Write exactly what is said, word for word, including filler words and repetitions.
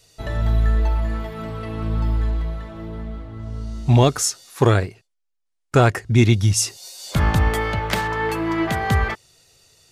Макс Фрай. Так берегись.